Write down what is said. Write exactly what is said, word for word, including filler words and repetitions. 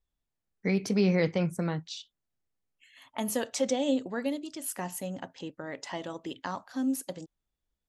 Great to be here. Thanks so much. And so today we're going to be discussing a paper titled The Outcomes of